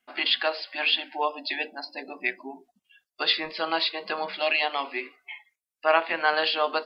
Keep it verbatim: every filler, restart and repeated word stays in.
Kapliczka z pierwszej połowy dziewiętnastego wieku, poświęcona świętemu Florianowi. Parafia należy obecnie